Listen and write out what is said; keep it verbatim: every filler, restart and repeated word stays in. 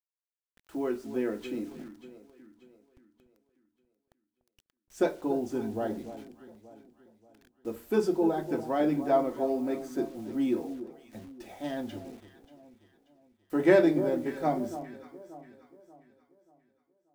towards their achievement. Set goals in writing. The physical act of writing down a goal makes it real and tangible. Forgetting then becomes